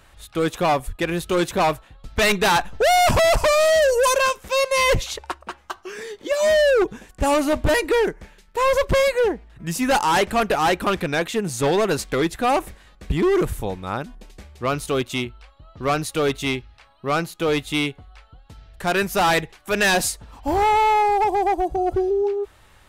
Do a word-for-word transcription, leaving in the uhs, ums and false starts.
Stoichkov. Get it to Stoichkov. Bang that. Woo-hoo-hoo! What a finish! Yo! That was a banger! That was a banger! Do you see the icon to icon connection? Zola to Stoichkov? Beautiful, man. Run, Stoichy. Run, Stoichy. Run, Stoichy. Cut inside. Finesse. Oh!